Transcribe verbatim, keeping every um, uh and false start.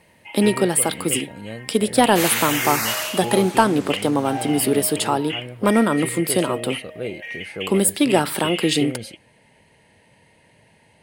È Nicolas Sarkozy, che dichiara alla stampa: da trent'anni portiamo avanti misure sociali, ma non hanno funzionato. Come spiega Frank Gint,